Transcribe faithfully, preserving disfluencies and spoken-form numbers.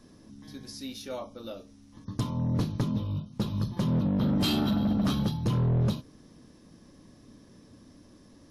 to the C sharp below.